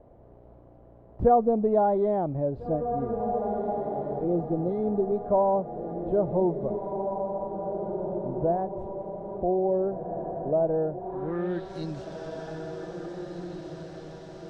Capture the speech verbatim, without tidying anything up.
Tell them the I Am has sent you. It is the name that we call Jehovah. That four-letter word in